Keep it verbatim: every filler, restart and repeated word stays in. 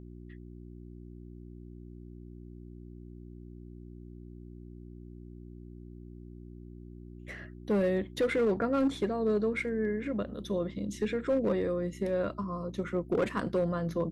对，就是我刚刚提到的都是日本的作品，其实中国也有一些啊、呃，就是国产动漫作品。